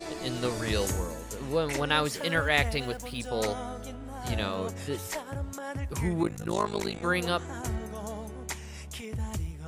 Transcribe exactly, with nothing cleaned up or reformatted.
in the real world. When, when I was interacting with people, you know, th- who would normally bring up